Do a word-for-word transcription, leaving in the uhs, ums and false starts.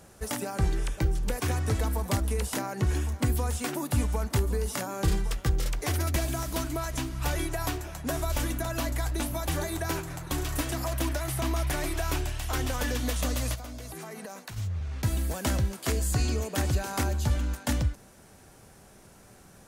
Better take her for vacation before she put you on probation. If you get a good match, hide her. Never treat her like a dispatch rider. Teach her how to dance on Al-Qaeda, and always make sure you stand beside her. When I'm K C O Bajaj.